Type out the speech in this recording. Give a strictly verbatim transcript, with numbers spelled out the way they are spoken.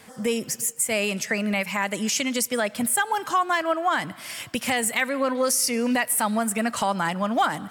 They say in training I've had that you shouldn't just be like, can someone call nine one one? Because everyone will assume that someone's gonna call nine one one.